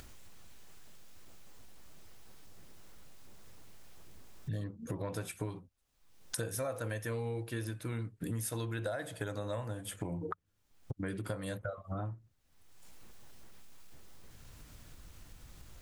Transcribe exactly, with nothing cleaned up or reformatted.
E por conta, tipo, sei lá, também tem o quesito insalubridade, querendo ou não, né? Tipo, no meio do caminho até lá.